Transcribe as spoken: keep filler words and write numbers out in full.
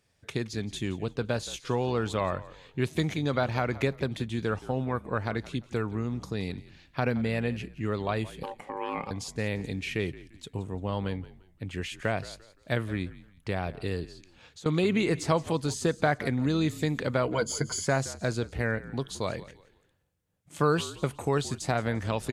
kids into, what the best strollers are. You're thinking about how to get them to do their homework or how to keep their room clean, how to manage your life and career and staying in shape. It's overwhelming and you're stressed. Every dad is. So maybe it's helpful to sit back and really think about what success as a parent looks like. First, of course, it's having healthy